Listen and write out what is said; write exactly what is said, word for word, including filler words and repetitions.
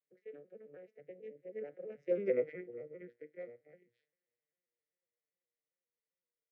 El autónoma está pendiente de la aprobación de los reguladores de cada país.